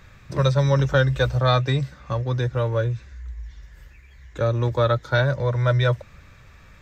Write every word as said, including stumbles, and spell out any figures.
थोड़ा सा मॉडिफाइड किया था रात ही, आपको देख रहा हूँ भाई क्या लुक आ रखा है। और मैं भी आपको